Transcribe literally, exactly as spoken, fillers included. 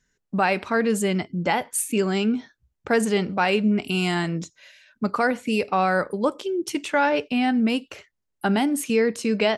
bipartisan debt ceiling. President Biden and McCarthy are looking to try and make amends here to get